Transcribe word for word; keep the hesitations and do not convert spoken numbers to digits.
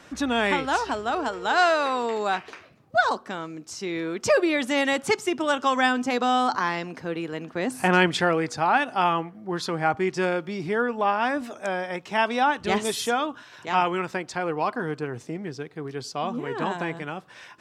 Tonight. Hello, hello, hello. Welcome to Two Beers in, a tipsy political roundtable. I'm Cody Lindquist. And I'm Charlie Todd. Um, we're so happy to be here live uh, at Caveat doing yes. this show. Yeah. Uh, we want to thank Tyler Walker, who did our theme music, who we just saw, who yeah. I don't thank enough.